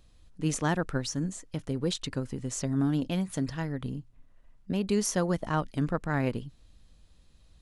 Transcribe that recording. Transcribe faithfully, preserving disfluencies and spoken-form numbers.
These latter persons, if they wish to go through the ceremony in its entirety, may do so without impropriety.